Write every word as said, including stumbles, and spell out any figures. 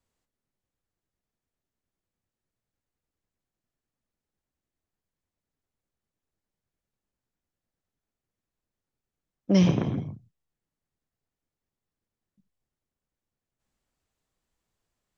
네.